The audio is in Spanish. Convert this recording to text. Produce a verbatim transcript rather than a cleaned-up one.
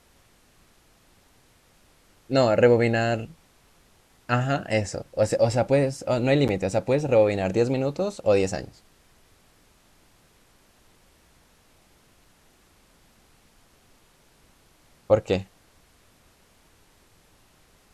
No, rebobinar. Ajá, eso. O sea, o sea, puedes, o- no hay límite, o sea, puedes rebobinar diez minutos o diez años. ¿Por qué?